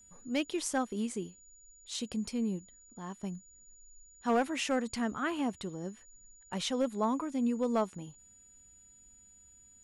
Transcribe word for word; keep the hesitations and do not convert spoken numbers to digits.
Make yourself easy, she continued, laughing. However short a time I have to live, I shall live longer than you will love me.